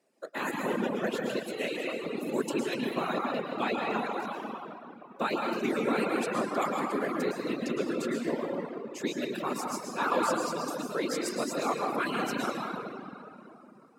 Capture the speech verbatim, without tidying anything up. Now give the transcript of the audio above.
For at-home impression kit today, fourteen ninety-five at Bike dot com. Bike Clear Riders are doctor-directed and delivered to your door. Treatment costs thousands plus the braces plus the auto financing.